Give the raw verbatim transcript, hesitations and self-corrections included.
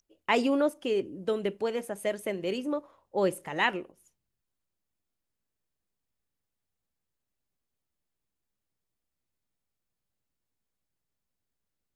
Hay unos que donde puedes hacer senderismo o escalarlos.